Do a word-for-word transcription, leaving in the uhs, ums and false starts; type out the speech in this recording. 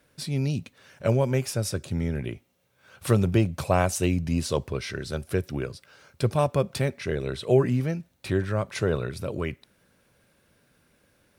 It's unique. And what makes us a community? From the big Class A diesel pushers and fifth wheels to pop-up tent trailers or even teardrop trailers that wait